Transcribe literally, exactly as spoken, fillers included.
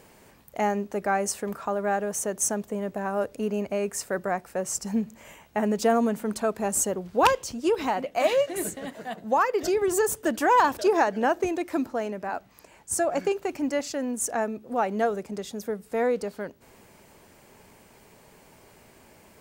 And the guys from Colorado said something about eating eggs for breakfast. And, and the gentleman from Topaz said, "What? You had eggs? Why did you resist the draft? You had nothing to complain about." So I think the conditions, um, well, I know the conditions were very different